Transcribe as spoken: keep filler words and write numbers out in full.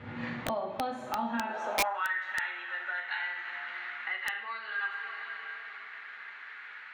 Oh, plus I'll have some more water tonight even, but I've, I've had more than enough